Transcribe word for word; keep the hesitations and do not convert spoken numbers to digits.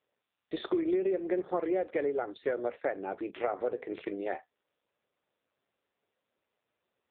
Disgwylir i ymgynghoriad gael ei lansio yng Ngorffennaf i drafod y cynlluniau.